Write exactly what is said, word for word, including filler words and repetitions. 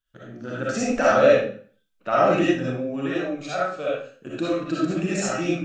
ده نفسيتي تعبان، تعبان جدًا ول ومش عارف الت التليفون بييجي لي ساعتين.